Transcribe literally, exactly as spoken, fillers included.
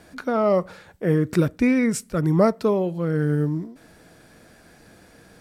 תלתיסט, אנימטור,